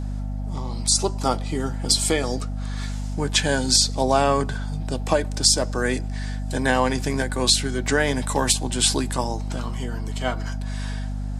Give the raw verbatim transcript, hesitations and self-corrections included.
um, slip nut here has failed, which has allowed the pipe to separate, and now anything that goes through the drain, of course, will just leak all down here in the cabinet.